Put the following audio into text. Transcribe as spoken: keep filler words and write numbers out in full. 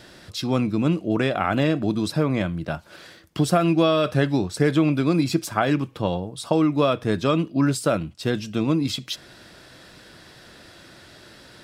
지원금은 올해 안에 모두 사용해야 합니다. 부산과 대구, 세종 등은 이십사일부터, 서울과 대전, 울산, 제주 등은 이십칠